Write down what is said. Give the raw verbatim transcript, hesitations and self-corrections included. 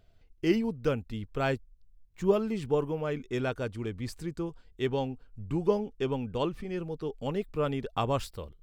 এই উদ্যানটি প্রায় চুয়াল্লিশ বর্গ মাইল এলাকা জুড়ে বিস্তৃত এবং ডুগং এবং ডলফিনের মতো অনেক প্রাণীর আবাসস্থল।